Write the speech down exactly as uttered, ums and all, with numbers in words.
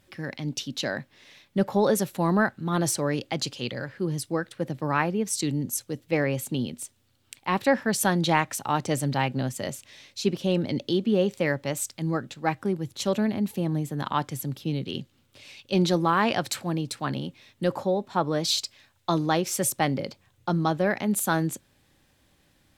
and teacher. Nicole is a former Montessori educator who has worked with a variety of students with various needs. After her son Jack's autism diagnosis, she became an A B A therapist and worked directly with children and families in the autism community. In July of twenty twenty, Nicole published A Life Suspended, a mother and son's